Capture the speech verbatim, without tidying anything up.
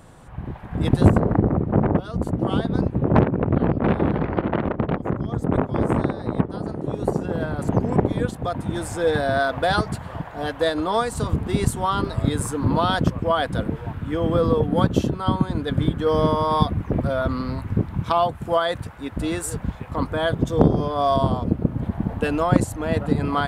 It is belt driven, and uh, of course because uh, it doesn't use uh, screw gears but use uh, belt, uh, the noise of this one is much quieter. You will watch now in the video um, how quiet it is compared to uh, the noise made in my